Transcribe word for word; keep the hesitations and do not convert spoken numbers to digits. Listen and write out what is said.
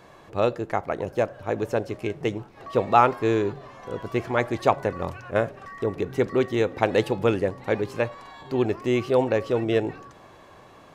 เพอคือกับหลักอย่างจัดให้บริษัทจะเกติงชมบ้านคือประเทศขมายคือจอบแต่หนอนะยมเก็บเทียบด้วยเจียพันได้ชมเวลอย่างให้โดยใช่ตัวหนึ่งตีขยมได้ขยมเมียน